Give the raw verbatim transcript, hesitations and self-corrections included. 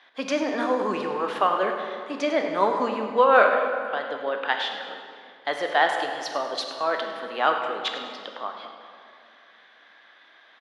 They didn't know who you were, Father. They didn't know who you were, cried the boy passionately, as if asking his father's pardon for the outrage committed upon him.